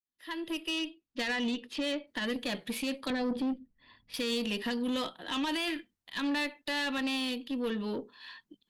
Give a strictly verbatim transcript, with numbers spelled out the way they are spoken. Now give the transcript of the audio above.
এখান থেকে যারা লিখছে তাদেরকে অ্যাপ্রিসিয়েট করা উচিত। সেই লেখাগুলো আমাদের, আমরা একটা মানে কি বলবো,